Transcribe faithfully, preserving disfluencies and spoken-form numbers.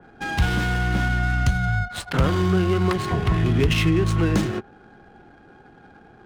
Странные мысли, вещи ясны.